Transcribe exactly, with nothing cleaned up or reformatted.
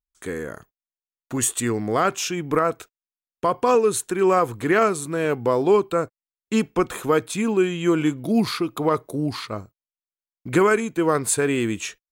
Пустил младший брат, попала стрела в грязное болото и подхватила ее лягуша-квакуша. Говорит Иван-царевич: